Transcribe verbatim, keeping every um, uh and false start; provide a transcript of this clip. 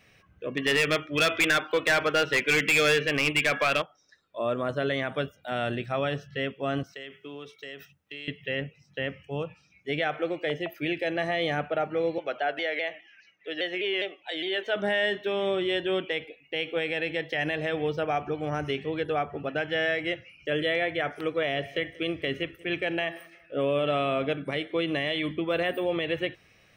तो अभी जैसे मैं पूरा पिन आपको क्या पता सिक्योरिटी की वजह से नहीं दिखा पा रहा हूँ। और माशाल्लाह यहाँ पर लिखा हुआ है step one, step to, step three, step step four. देखिए आप लोगों को कैसे फिल करना है यहाँ पर आप लोगों को बता दिया गया है। तो जैसे कि ये ये सब है जो ये जो टेक टेक वगैरह का चैनल है वो सब आप लोग वहाँ देखोगे तो आपको पता जाएगा चल जाएगा कि आप लोग को एसेट पिन कैसे फिल करना है। और अगर भाई कोई नया यूट्यूबर है तो वो मेरे से